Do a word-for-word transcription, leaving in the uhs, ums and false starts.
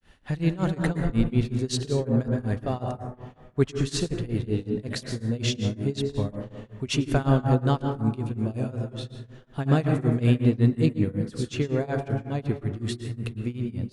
Had he not accompanied me to this door and met my father, which precipitated an explanation on his part, which he found had not been given by others, I might have remained in an ignorance which hereafter might have produced inconvenience.